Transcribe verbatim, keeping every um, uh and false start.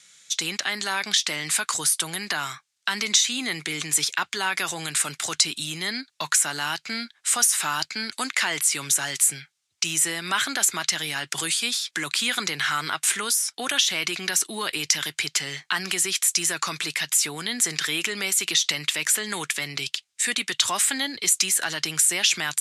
Stehenteinlagen stellen Verkrustungen dar. An den Schienen bilden sich Ablagerungen von Proteinen, Oxalaten, Phosphaten und Calciumsalzen. Diese machen das Material brüchig, blockieren den Harnabfluss oder schädigen das Ureterepitel. Angesichts dieser Komplikationen sind regelmäßige Stentwechsel notwendig. Für die Betroffenen ist dies allerdings sehr schmerzhaft.